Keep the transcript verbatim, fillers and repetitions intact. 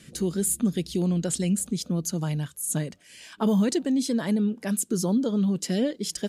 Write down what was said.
Touristenregion und das längst nicht nur zur Weihnachtszeit. Aber heute bin ich in einem ganz besonderen Hotel. Ich treffe